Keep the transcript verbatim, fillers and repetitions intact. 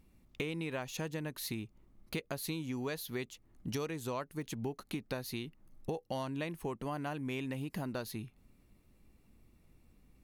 ਇਹ ਨਿਰਾਸ਼ਾਜਨਕ ਸੀ ਕਿ ਅਸੀਂ ਯੂ ਐੱਸ ਵਿੱਚ ਜੋ ਰਿਜ਼ੋਰਟ ਵਿੱਚ ਬੁੱਕ ਕੀਤਾ ਸੀ ਉਹ ਔਨਲਾਈਨ ਫੋਟੋਆਂ ਨਾਲ ਮੇਲ ਨਹੀਂ ਖਾਂਦਾ ਸੀ।